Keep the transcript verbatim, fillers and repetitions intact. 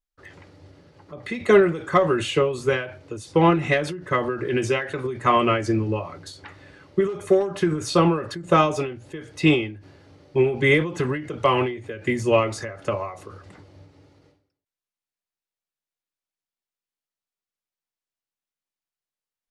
A peek under the covers shows that the spawn has recovered and is actively colonizing the logs. We look forward to the summer of two thousand fifteen when we'll be able to reap the bounty that these logs have to offer.